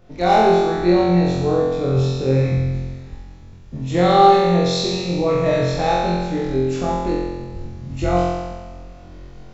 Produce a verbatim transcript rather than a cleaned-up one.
God is revealing His Word to us today. John has seen what has happened through the trumpet. John